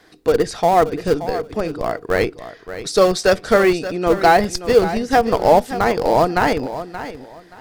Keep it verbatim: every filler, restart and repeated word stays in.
But it's hard but because it's hard they're point guard, right? guard, right? So Steph Curry, so Steph you know, Curry, got his you know, feel. He was having an off night all night. All night.